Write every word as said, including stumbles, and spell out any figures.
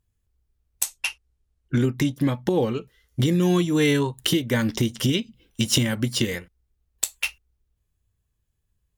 Lutich mapol gino yweyo kigang' tichgi ichieng' abichiel.